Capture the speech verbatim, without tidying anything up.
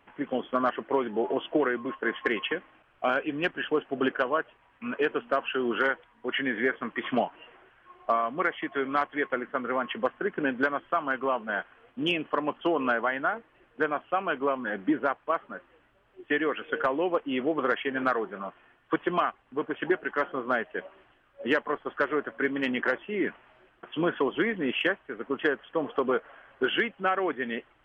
откликнулся на нашу просьбу о скорой и быстрой встрече, и мне пришлось публиковать это ставшее уже очень известным письмо. Мы рассчитываем на ответ Александра Ивановича Бастрыкина. Для нас самое главное не информационная война, для нас самое главное безопасность Сережи Соколова и его возвращение на родину. Фатима, вы по себе прекрасно знаете, я просто скажу это в применении к России, смысл жизни и счастья заключается в том, чтобы жить на родине